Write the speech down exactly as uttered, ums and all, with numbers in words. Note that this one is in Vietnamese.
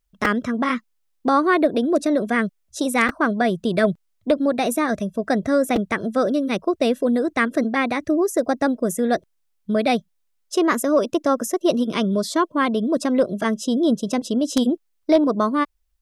tám tháng ba, bó hoa được đính một trăm lượng vàng, trị giá khoảng bảy tỷ đồng, được một đại gia ở thành phố Cần Thơ dành tặng vợ nhân ngày Quốc tế Phụ nữ tám phần ba đã thu hút sự quan tâm của dư luận. Mới đây, trên mạng xã hội TikTok xuất hiện hình ảnh một shop hoa đính một trăm lượng vàng chín nghìn chín trăm chín mươi chín lên một bó hoa.